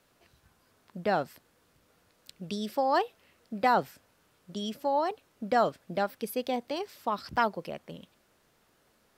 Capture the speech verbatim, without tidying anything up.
dove. D for dove. D for dove. Dove किसे कहते हैं? फाख्ता को कहते हैं.